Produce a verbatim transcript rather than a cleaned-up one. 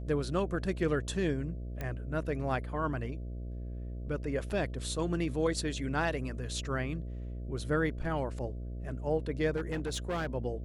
There was no particular tune and nothing like harmony, but the effect of so many voices uniting in this strain was very powerful and altogether indescribable